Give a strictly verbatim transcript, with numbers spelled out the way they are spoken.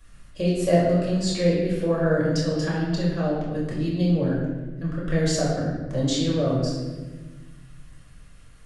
Kate sat looking straight before her until time to help with the evening work and prepare supper. Then she arose.